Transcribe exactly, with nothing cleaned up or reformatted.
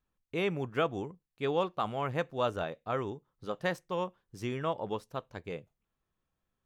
এই মুদ্ৰাবোৰ কেৱল তামৰহে পোৱা যায় আৰু যথেষ্ট জীৰ্ণ অৱস্থাত থাকে।